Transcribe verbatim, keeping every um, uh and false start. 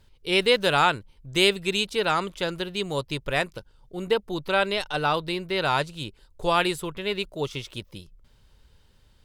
एह्‌दे दुरान, देवगिरी च रामचन्द्र दी मौती परैंत्त, उं'दे पुत्तरा ने अलाउद्दीन दे राज गी खोआड़ी सुट्टने दी कोशश कीती।